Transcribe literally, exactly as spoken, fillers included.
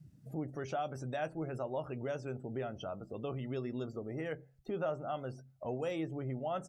food for Shabbos, and that's where his halachic residence will be on Shabbos. Although he really lives over here, two thousand amas away is where he wants